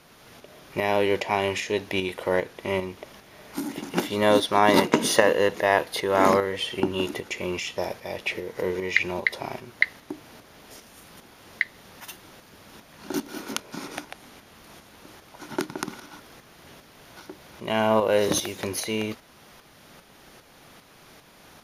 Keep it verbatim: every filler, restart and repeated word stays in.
Now your time should be correct, and if you notice mine, it set it back two hours. You need to change that back to your original time. Now, as you can see,